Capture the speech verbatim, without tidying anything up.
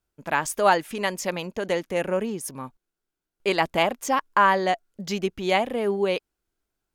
contrasto al finanziamento del terrorismo, e la terza al G D P R U E